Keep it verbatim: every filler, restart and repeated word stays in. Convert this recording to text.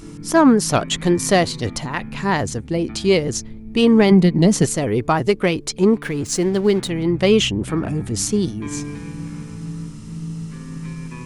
Some such concerted attack has, of late years, been rendered necessary by the great increase in the winter invasion from overseas.